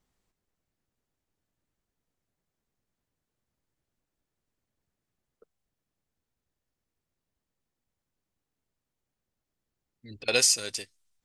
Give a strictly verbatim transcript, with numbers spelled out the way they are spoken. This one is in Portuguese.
Interessante.